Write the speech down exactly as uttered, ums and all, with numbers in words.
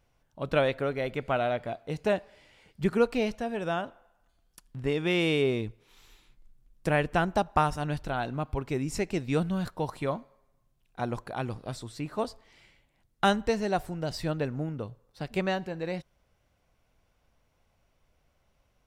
Otra vez creo que hay que parar acá. Esta, yo creo que esta verdad debe traer tanta paz a nuestra alma porque dice que Dios nos escogió a, los, a, los, a sus hijos antes de la fundación del mundo. O sea, ¿qué me da a entender esto?